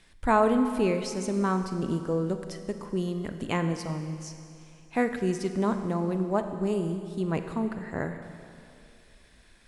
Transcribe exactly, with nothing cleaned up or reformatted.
Proud and fierce as a mountain eagle looked the queen of the Amazons. Heracles did not know in what way he might conquer her.